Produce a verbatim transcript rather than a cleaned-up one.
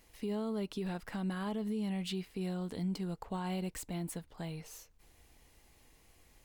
Feel like you have come out of the energy field into a quiet, expansive place.